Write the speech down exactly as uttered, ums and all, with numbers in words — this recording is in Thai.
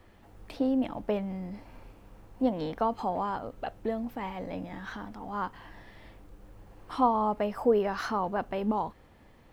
ที่เหมียวเป็นอย่างนี้ก็เพราะว่าแบบเรื่องแฟนอะไรเงี้ยค่ะแต่ว่าพอไปคุยกับเขาแบบไปบอก